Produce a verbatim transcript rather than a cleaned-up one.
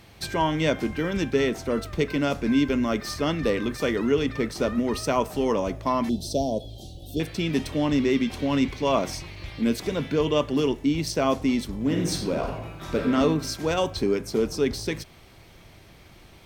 strong yet, but during the day it starts picking up, and even like Sunday, it looks like it really picks up more South Florida, like Palm Beach South, fifteen to twenty, maybe twenty plus. And it's going to build up a little east-southeast wind swell, but no swell to it, so it's like six